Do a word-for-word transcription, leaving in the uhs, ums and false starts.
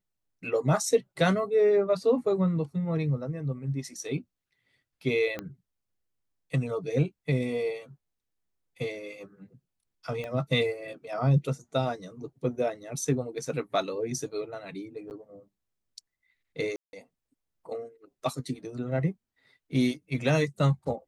Lo más cercano que pasó fue cuando fuimos a Gringolandia en dos mil dieciséis, que en el hotel eh, eh, a mi mamá, eh, mi mamá mientras se estaba bañando, después de bañarse, como que se resbaló y se pegó en la nariz, le quedó como, eh, como un tajo chiquitito en la nariz. Y, y claro, ahí estábamos como,